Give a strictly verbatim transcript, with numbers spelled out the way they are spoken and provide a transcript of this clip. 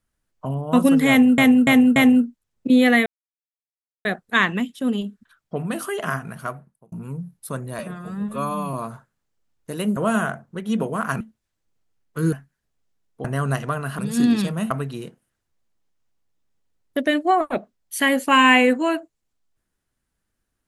อ๋อของคุณแทส่วนใหญ่นแดนแดครับครับนแดนครับมีอะไรแบบอ่านไหมช่วงนี้ผมไม่ค่อยอ่านนะครับผมส่วนใหญ่อ๋ผมก็อจะเล่นแต่ว่าเมื่อกี้บอกว่าอ่านเออผมแนวไหนบ้างนะครับหอืนังสือใช่ไหมคมรับเมื่อกี้จะเป็นพวกแบบไซไฟพวก